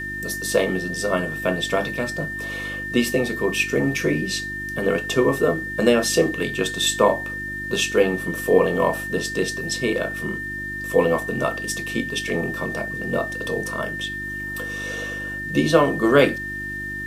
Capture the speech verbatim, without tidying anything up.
That's the same as the design of a Fender Stratocaster. These things are called string trees, and there are two of them, and they are simply just to stop the string from falling off this distance here, from falling off the nut. It's to keep the string in contact with the nut at all times. These aren't great